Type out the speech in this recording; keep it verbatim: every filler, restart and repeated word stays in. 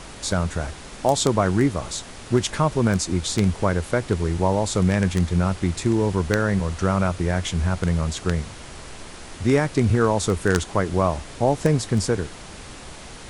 soundtrack, also by Rivas, which complements each scene quite effectively while also managing to not be too overbearing or drown out the action happening on screen. The acting here also fares quite well, all things considered.